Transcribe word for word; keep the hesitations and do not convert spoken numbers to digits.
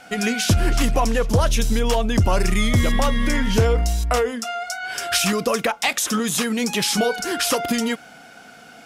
лишь, и по мне плачет Милан и Париж. Я модельер, эй, шью только эксклюзивненький шмот, чтоб ты не